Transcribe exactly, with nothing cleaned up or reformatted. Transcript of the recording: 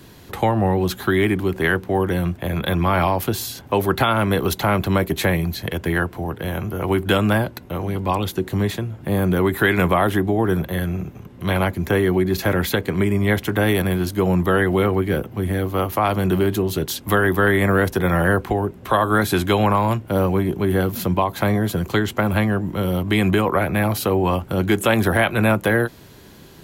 Turmoil was created with the airport and, and, and my office. Over time, it was time to make a change at the airport, and uh, we've done that. Uh, we abolished the commission, and uh, we created an advisory board, and, and man, I can tell you, we just had our second meeting yesterday, and it is going very well. We got we have uh, five individuals that's very, very interested in our airport. Progress is going on. Uh, we we have some box hangars and a clear span hangar uh, being built right now, so uh, uh, good things are happening out there.